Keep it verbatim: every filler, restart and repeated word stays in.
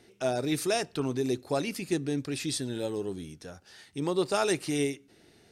eh, riflettono delle qualifiche ben precise nella loro vita, in modo tale che